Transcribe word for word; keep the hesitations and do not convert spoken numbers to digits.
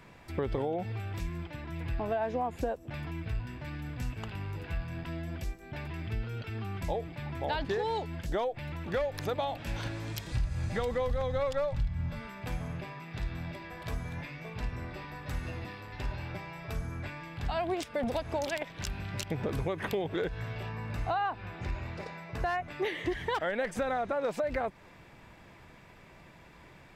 Un peu trop. On va la jouer en flop. Oh! Bon dans kick. Le trou! Go! Go! C'est bon! Go, go, go, go, go! Ah oui, je peux le droit de courir. T'as le droit de courir. Ah! Un excellent temps de cinquante.